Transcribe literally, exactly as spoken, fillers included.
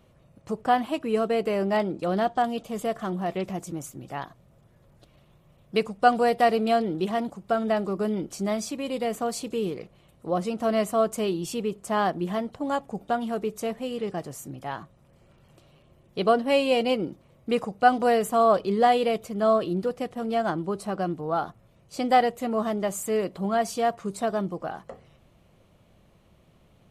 북한 핵 위협에 대응한 연합방위 태세 강화를 다짐했습니다. 미 국방부에 따르면 미한 국방당국은 지난 십일일에서 십이일 워싱턴에서 제이십이 차 미한 통합국방협의체 회의를 가졌습니다. 이번 회의에는 미 국방부에서 일라이 레트너 인도태평양 안보차관보와 신다르트 모한다스 동아시아 부차관보가